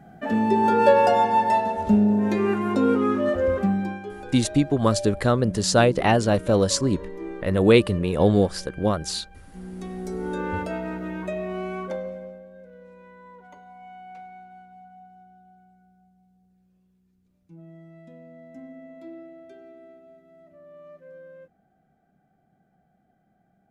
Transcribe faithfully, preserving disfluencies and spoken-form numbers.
These people must have come into sight as I fell asleep, and awakened me almost at once.